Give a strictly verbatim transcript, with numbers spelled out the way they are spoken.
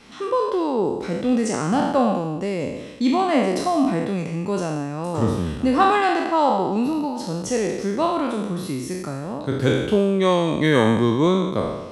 한 번도 발동되지 않았던 건데 이번에 이제 처음 발동이 된 거잖아요. 그렇습니다. 근데 화물연대 파업 뭐 운송국 전체를 불법으로 좀 볼 수 있을까요? 그 대통령의 언급은 그러니까